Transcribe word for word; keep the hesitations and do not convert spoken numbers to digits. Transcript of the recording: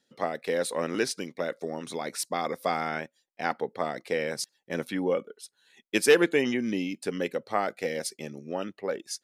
podcast on listening platforms like Spotify, Apple Podcasts, and a few others. It's everything you need to make a podcast in one place.